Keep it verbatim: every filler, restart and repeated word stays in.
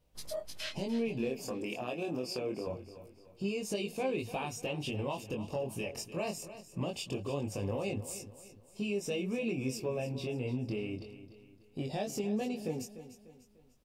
Henry lives on the island of Sodor. He is a very fast engine who often pulls the express, much to Gorn's annoyance. He is a really useful engine indeed. He has seen many things